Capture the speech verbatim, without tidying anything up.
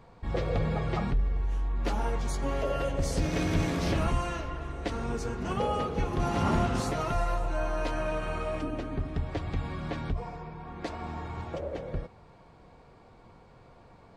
I just wanna see you shine, 'cause I know you are the star now.